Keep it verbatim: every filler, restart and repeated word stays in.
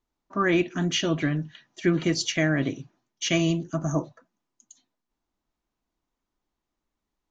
operate on children through his charity, Chain of Hope.